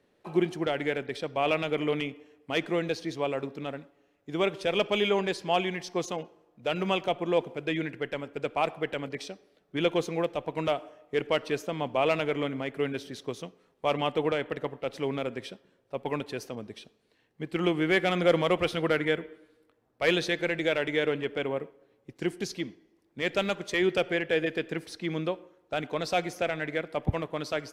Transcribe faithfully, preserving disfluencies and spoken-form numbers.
గురించి కూడా అడిగారు అధ్యక్ష. బాలానగర్లోని మైక్రో ఇండస్ట్రీస్ వాళ్ళు అడుగుతున్నారని. ఇదివరకు చెర్లపల్లిలో ఉండే స్మాల్ యూనిట్స్ కోసం దండుమల్కాపూర్లో ఒక పెద్ద యూనిట్ పెట్టాము, పెద్ద పార్క్ పెట్టాము అధ్యక్ష. వీళ్ళ కోసం కూడా తప్పకుండా ఏర్పాటు చేస్తాం. మా బాలానగర్లోని మైక్రో ఇండస్ట్రీస్ కోసం వారు మాతో కూడా ఎప్పటికప్పుడు టచ్లో ఉన్నారు అధ్యక్ష. తప్పకుండా చేస్తాం అధ్యక్ష. మిత్రులు వివేకానంద్ గారు మరో ప్రశ్న కూడా అడిగారు. పైల శేఖర్ రెడ్డి గారు అడిగారు అని చెప్పారు వారు. ఈ థ్రిఫ్ట్ స్కీమ్ నేతన్నకు చేయూత పేరిట ఏదైతే థ్రిఫ్ట్ స్కీమ్ ఉందో దాన్ని కొనసాగిస్తారని అడిగారు. తప్పకుండా కొనసాగిస్తారు.